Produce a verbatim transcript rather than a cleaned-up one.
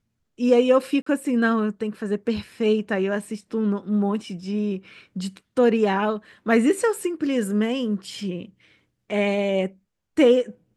E aí eu fico assim, não, eu tenho que fazer perfeito. Aí eu assisto um, um monte de, de tutorial. Mas e se eu simplesmente é, ter